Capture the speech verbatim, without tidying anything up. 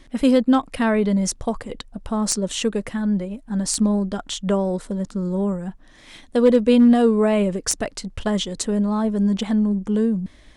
If he had not carried in his pocket a parcel of sugar candy and a small Dutch doll for little Laura, there would have been no ray of expected pleasure to enliven the general gloom.